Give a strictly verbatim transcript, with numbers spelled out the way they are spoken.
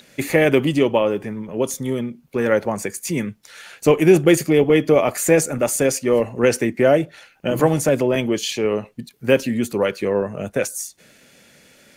we had a video about it in what's new in Playwright one sixteen. So it is basically a way to access and assess your REST A P I uh, from inside the language uh, that you use to write your uh, tests.